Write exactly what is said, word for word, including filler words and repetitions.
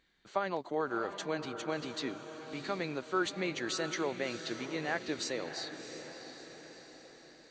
Final quarter of twenty twenty-two, becoming the first major central bank to begin active sales.